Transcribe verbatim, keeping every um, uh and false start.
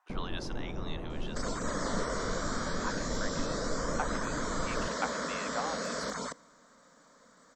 It's really just an alien who was just. I can freaking. I can. I can be a god.